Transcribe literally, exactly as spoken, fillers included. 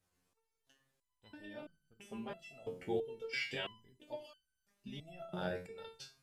Daher wird von manchen Autoren das Sternbild auch Lineal genannt.